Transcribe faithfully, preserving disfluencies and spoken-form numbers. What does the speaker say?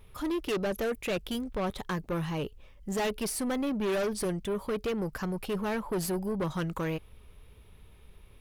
খনে কেইবাটাও ট্ৰেকিং পথ আগবঢ়ায়, যাৰ কিছুমানে বিৰল জন্তুৰ সৈতে মুখামুখি হোৱাৰ সুযোগও বহন কৰে।